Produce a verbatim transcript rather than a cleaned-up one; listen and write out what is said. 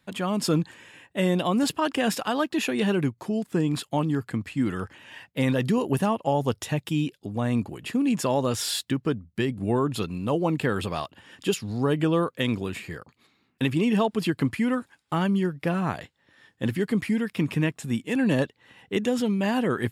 Johnson. And on this podcast, I like to show you how to do cool things on your computer, and I do it without all the techie language. Who needs all the stupid big words that no one cares about? Just regular English here. And if you need help with your computer, I'm your guy. And if your computer can connect to the internet, it doesn't matter if